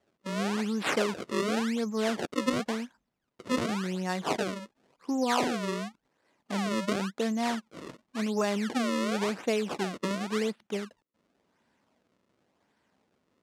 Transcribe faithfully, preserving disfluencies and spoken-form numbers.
You who so feeling your breath together, to me I say, who are you? And you bent their neck, and when to me their faces they had lifted.